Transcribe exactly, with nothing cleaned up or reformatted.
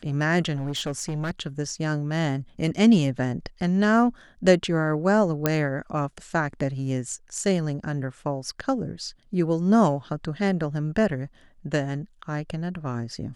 imagine we shall see much of this young man in any event, and now that you are well aware of the fact that he is sailing under false colors, you will know how to handle him better than I can advise you.